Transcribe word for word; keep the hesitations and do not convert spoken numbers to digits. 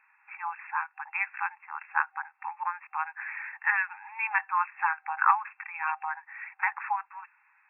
Finnországban, Dél-Franciaországban, Provence-ban, Németországban, Ausztriában megfordult.